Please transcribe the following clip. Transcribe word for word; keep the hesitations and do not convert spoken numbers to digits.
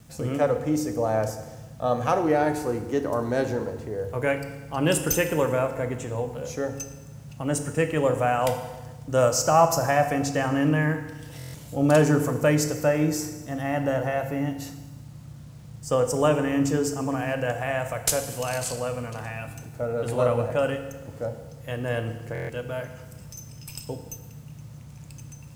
actually mm-hmm. cut a piece of glass. Um, how do we actually get our measurement here? Okay, on this particular valve, can I get you to hold that? Sure. On this particular valve, the stop's a half inch down in there. We'll measure from face to face and add that half inch. So it's eleven inches. I'm going to add that half. I cut the glass eleven and a half. Cut it is what I would cut it. Okay. And then, can I get that back? Oh.